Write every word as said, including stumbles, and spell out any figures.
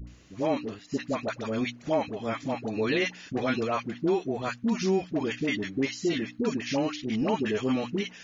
Vendre sept cent quatre-vingt-huit francs pour un franc congolais pour un dollar plus tôt aura toujours pour effet de baisser le taux de change et non de le remonter